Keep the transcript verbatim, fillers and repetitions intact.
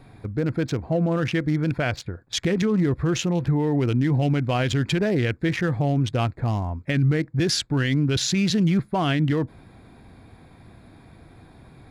the benefits of homeownership even faster. Schedule your personal tour with a new home advisor today at Fisher Homes dot com and make this spring the season you find your